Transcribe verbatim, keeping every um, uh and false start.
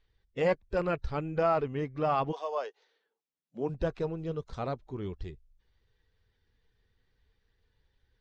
একটানা ঠান্ডা আর মেঘলা আবহাওয়ায় মনটা কেমন যেন খারাপ করে ওঠে।